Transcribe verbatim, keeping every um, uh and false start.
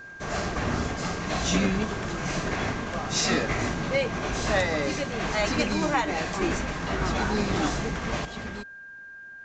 G 是。对。对。这个你，这个你，这个你，